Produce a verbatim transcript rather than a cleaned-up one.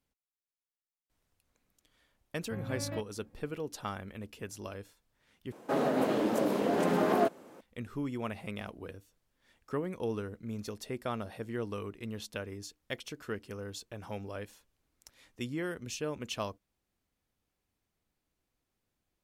Entering high school is a pivotal time in a kid's life. You're and who you want to hang out with. Growing older means you'll take on a heavier load in your studies, extracurriculars, and home life. The year Michelle Michalka